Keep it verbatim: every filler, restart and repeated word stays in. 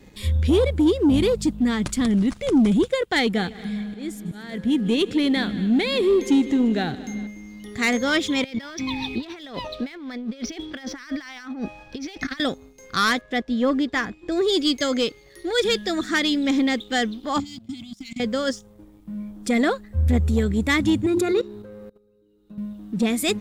फिर भी मेरे जितना अच्छा नृत्य नहीं कर पाएगा। इस बार भी देख लेना, मैं ही जीतूंगा। खरगोश मेरे दोस्त, यह लो, मैं मंदिर से प्रसाद लाया हूँ, इसे खा लो। आज प्रतियोगिता तू ही जीतोगे, मुझे तुम्हारी मेहनत पर बहुत भरोसा है दोस्त। चलो प्रतियोगिता जीतने चले। जैसे